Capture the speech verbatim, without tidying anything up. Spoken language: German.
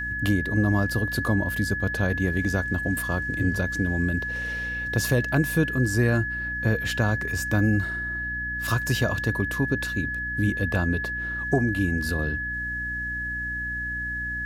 geht, um nochmal zurückzukommen auf diese Partei, die ja wie gesagt nach Umfragen in Sachsen im Moment das Feld anführt und sehr äh, stark ist, dann fragt sich ja auch der Kulturbetrieb, wie er damit umgehen soll.